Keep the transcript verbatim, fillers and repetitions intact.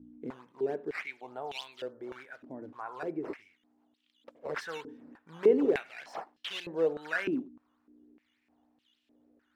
and leprosy will no longer be a part of my legacy. And so many of us can relate